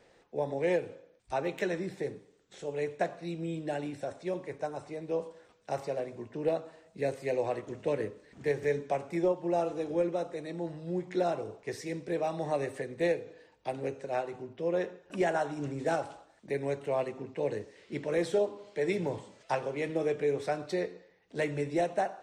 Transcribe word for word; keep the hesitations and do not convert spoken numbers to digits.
o a Moguer, a ver qué le dicen sobre esta criminalización que están haciendo hacia la agricultura y hacia los agricultores. Desde el Partido Popular de Huelva tenemos muy claro que siempre vamos a defender a nuestros agricultores y a la dignidad de nuestros agricultores. Y por eso pedimos al Gobierno de Pedro Sánchez la inmediata